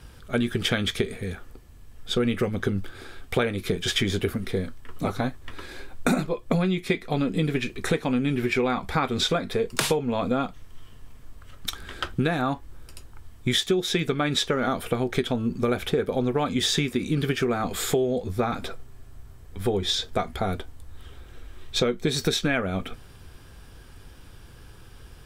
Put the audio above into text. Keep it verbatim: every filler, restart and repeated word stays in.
and you can change kit here. So any drummer can play any kit, just choose a different kit. Okay. But when you click on an individual, click on an individual out pad and select it, boom, like that. Now you still see the main stereo out for the whole kit on the left here, but on the right you see the individual out for that voice, that pad. So this is the snare out.